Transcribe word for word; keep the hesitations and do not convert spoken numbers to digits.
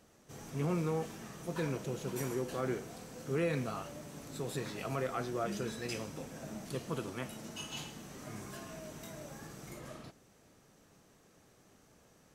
日本のホテルの朝食にもよくあるプレーンなソーセージ、あまり味は一緒ですね、日本と。でポテトね、